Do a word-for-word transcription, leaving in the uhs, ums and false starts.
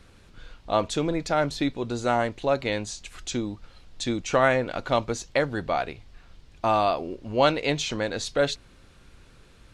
Um, too many times people design plugins to to try and encompass everybody. Uh, one instrument, especially